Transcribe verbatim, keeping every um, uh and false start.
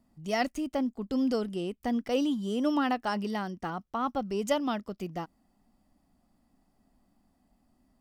ವಿದ್ಯಾರ್ಥಿ ತನ್ ಕುಟುಂಬ್ದೋರ್ಗೆ ತನ್ ಕೈಲಿ ಏನೂ ಮಾಡಕ್ ಆಗಿಲ್ಲ ಅಂತ ಪಾಪ ಬೇಜಾರ್ ಮಾಡ್ಕೊತಿದ್ದ.